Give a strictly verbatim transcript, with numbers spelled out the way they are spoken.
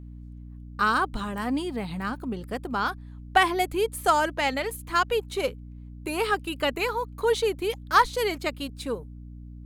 આ ભાડાની રહેણાંક મિલકતમાં પહેલેથી જ સૌર પેનલ્સ સ્થાપિત છે તે હકીકતે હું ખુશીથી આશ્ચર્યચકિત છું.